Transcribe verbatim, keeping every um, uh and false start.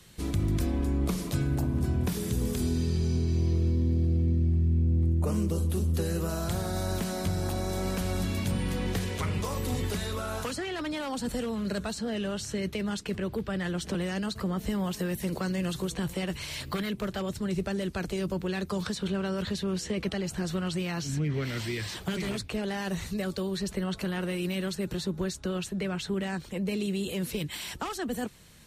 Cuando tú te vas, cuando tú te vas. Pues hoy en la mañana vamos a hacer un repaso de los eh, temas que preocupan a los toledanos, como hacemos de vez en cuando y nos gusta hacer con el portavoz municipal del Partido Popular, con Jesús Labrador. Jesús, eh, ¿qué tal estás? Buenos días. Muy buenos días. Bueno, Muy tenemos bien. que hablar de autobuses, tenemos que hablar de dineros, de presupuestos, de basura, del I B I, en fin. Vamos a empezar